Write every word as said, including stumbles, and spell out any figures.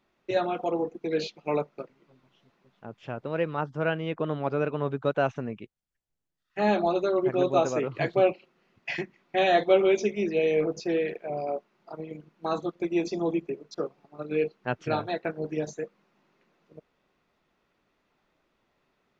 এ আমার পরবর্তীতে বেশ ভালো লাগতো আর কি। আচ্ছা, তোমার এই মাছ ধরা নিয়ে কোনো মজাদার কোনো অভিজ্ঞতা আছে নাকি? হ্যাঁ, মজাদার থাকলে অভিজ্ঞতা তো বলতে আছে পারো। একবার। হ্যাঁ, একবার হয়েছে কি যে হচ্ছে আহ, আমি মাছ ধরতে গিয়েছি নদীতে, বুঝছো? আমাদের আচ্ছা। গ্রামে একটা নদী আছে।